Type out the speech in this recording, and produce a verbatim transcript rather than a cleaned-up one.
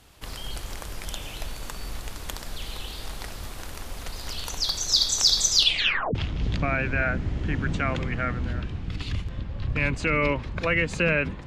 by that paper towel that we have in there. And so, like I said,